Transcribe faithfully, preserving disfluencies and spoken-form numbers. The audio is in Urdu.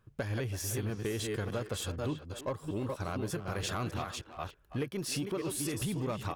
پہلے حصے میں پیش کردہ تشدد اور خون خرابے سے پریشان تھا، لیکن سیکول اس سے بھی برا تھا۔